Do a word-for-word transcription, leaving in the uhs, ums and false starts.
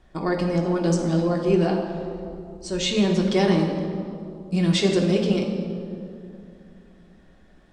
not work and the other one doesn't really work either. So she ends up getting, you know, she ends up making it